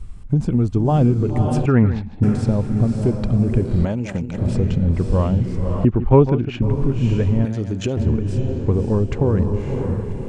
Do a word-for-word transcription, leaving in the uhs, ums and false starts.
Vincent was delighted, but considering himself unfit to undertake the management of such an enterprise, he proposed that it should be put into the hands of the Jesuits for the oratorium.